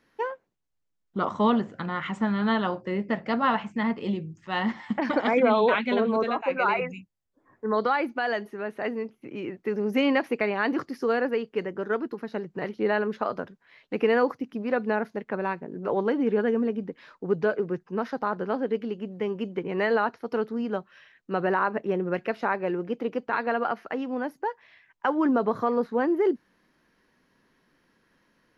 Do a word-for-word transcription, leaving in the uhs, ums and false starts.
لا خالص، انا حاسه ان انا لو ابتديت اركبها بحس انها هتقلب، ف اخر ايوه، هو العجله هو ام الموضوع ثلاث كله عجلات عايز، دي. الموضوع عايز بالانس، بس عايز انت توزني نفسك. يعني عندي اختي الصغيره زي كده، جربت وفشلت، قالت لي لا انا مش هقدر. لكن انا واختي الكبيره بنعرف نركب العجل. والله دي رياضه جميله جدا، وبتض- وبتنشط عضلات الرجل جدا جدا. يعني انا لو قعدت فتره طويله ما بلعب، يعني ما بركبش عجل، وجيت ركبت عجله بقى في اي مناسبه، اول ما بخلص وانزل